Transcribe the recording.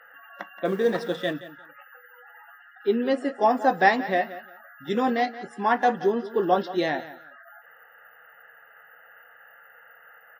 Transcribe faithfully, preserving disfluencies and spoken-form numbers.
Coming to the next question, इनमें से कौन सा बैंक है जिन्होंने स्मार्ट अप जोन्स को लॉन्च किया है?